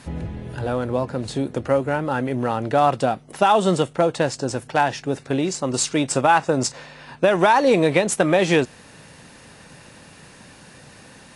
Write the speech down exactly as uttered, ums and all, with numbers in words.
Hello and welcome to the program. I'm Imran Garda. Thousands of protesters have clashed with police on the streets of Athens. They're rallying against the measures